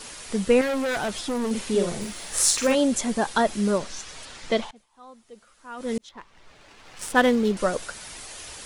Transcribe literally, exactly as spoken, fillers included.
The barrier of human feeling, strained to the utmost, that had held the crowd in check, suddenly broke.